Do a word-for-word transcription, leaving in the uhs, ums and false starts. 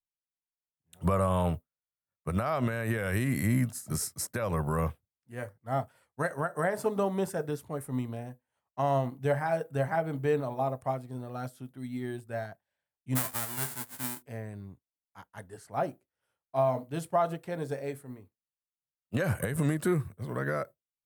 But um, but nah, man, yeah, he he's stellar, bro. Yeah, nah. R- R- Ransom don't miss at this point for me, man. Um, there ha- there haven't been a lot of projects in the last two three years that you know I listened to and I, I dislike. Um, this project, Ken, is an A for me. Yeah, A for me too. That's what I got.